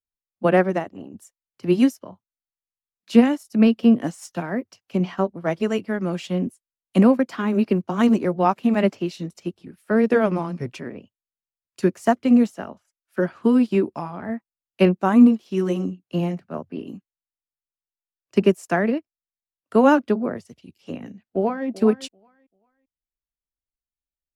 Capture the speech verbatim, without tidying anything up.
whatever that means, to be useful. Just making a start can help regulate your emotions, and over time, you can find that your walking meditations take you further along your journey to accepting yourself for who you are and finding healing and well-being. To get started, go outdoors if you can, or do a